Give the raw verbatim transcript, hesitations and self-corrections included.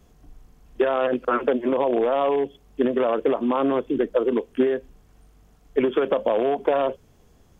Ya entran también los abogados, tienen que lavarse las manos, desinfectarse los pies, el uso de tapabocas,